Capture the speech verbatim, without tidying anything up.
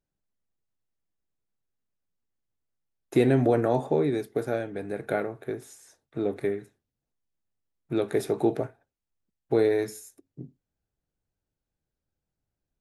Tienen buen ojo y después saben vender caro, que es lo que, lo que se ocupa. Pues